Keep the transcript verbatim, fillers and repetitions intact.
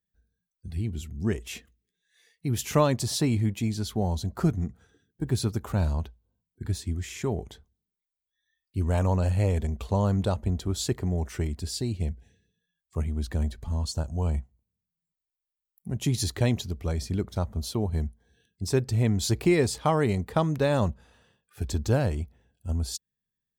And he was rich. He was trying to see who Jesus was and couldn't because of the crowd, because he was short. He ran on ahead and climbed up into a sycamore tree to see him, for he was going to pass that way. When Jesus came to the place, he looked up and saw him, and said to him, "Zacchaeus, hurry and come down, for today I must..."